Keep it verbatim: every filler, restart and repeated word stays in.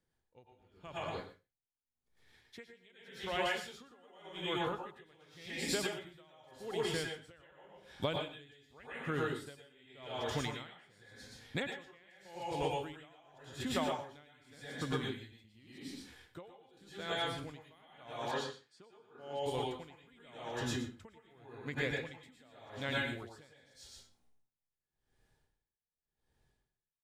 Open to the public. Chicken prices, New York Mercury, seventeen dollars and forty cents a barrel. London crude, seventy-eight dollars and twenty-nine cents. Natural gas, below three dollars, two dollars and ninety cents per million B T Us. Gold, two thousand twenty-five dollars. Silver, below twenty-three dollars to twenty-four, make that twenty-two dollars and ninety-four cents.